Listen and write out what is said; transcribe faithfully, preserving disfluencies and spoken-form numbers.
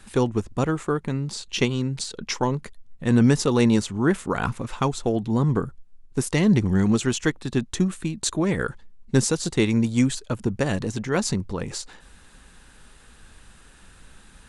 filled with butter firkins, chains, a trunk, and a miscellaneous riffraff of household lumber. The standing room was restricted to two feet square, necessitating the use of the bed as a dressing place.